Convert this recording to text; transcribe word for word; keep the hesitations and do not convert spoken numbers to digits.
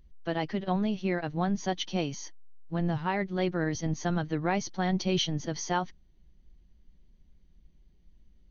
but I could only hear of one such case, when the hired laborers in some of the rice plantations of South